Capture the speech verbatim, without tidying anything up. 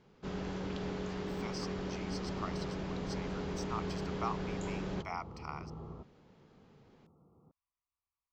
confessing Jesus Christ as Lord and Savior. It's not just about me being baptized.